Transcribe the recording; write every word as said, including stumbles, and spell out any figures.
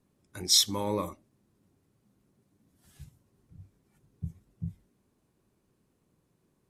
and smaller.